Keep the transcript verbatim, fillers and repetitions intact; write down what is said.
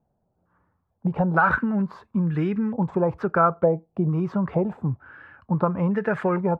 Wie kann Lachen uns im Leben und vielleicht sogar bei Genesung helfen? Und am Ende der Folge hat